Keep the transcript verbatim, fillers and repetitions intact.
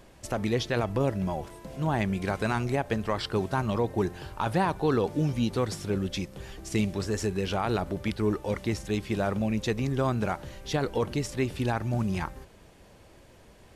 Stabilește la Bournemouth. Nu a emigrat în Anglia pentru a-și căuta norocul, avea acolo un viitor strălucit. Se impusese deja la pupitrul Orchestrei Filarmonice din Londra și al Orchestrei Filarmonia.